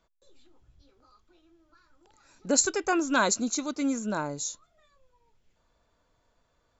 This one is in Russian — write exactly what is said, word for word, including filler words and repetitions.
да что ты там знаешь ничего ты не знаешь